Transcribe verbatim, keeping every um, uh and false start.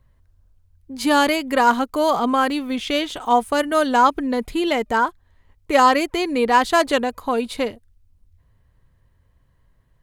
જ્યારે ગ્રાહકો અમારી વિશેષ ઓફરનો લાભ નથી લેતા ત્યારે તે નિરાશાજનક હોય છે.